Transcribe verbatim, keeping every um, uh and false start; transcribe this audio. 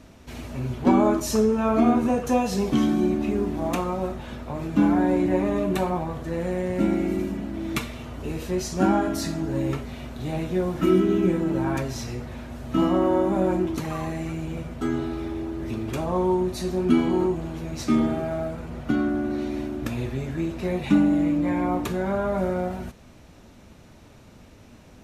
And what's a love that doesn't keep you up all night and all day? If it's not too late, yeah, you'll realize it one day. We can go to the movies, girl. Maybe we could hang out, girl.